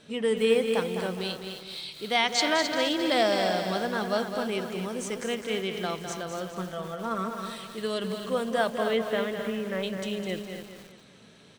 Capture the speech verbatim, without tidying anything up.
இடுதே தங்கமே. இது ஆக்சுவலாக ட்ரெயினில் முதல் நான் ஒர்க் பண்ணியிருக்கும் போது செக்ரட்டேரியட்டில் ஆஃபீஸில் ஒர்க் பண்ணுறவங்கலாம் இது ஒரு புக்கு வந்து அப்போவே செவன்டீன் நைன்டீன்